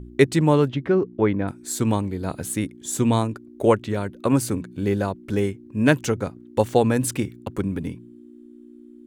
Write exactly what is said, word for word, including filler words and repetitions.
ꯏꯇꯤꯃꯣꯂꯣꯖꯤꯀꯦꯜ ꯑꯣꯏꯅ ꯁꯨꯃꯥꯡ ꯂꯤꯂꯥ ꯑꯁꯤ ꯁꯨꯃꯥꯡ, ꯀꯣꯔꯠꯌꯥꯔꯗ ꯑꯃꯁꯨꯡ ꯂꯤꯂꯥ ꯄ꯭ꯂꯦ ꯅꯠꯇ꯭ꯔꯒ ꯄꯔꯐꯣꯃꯦꯟꯁꯀꯤ ꯑꯄꯨꯟꯕꯅꯤ꯫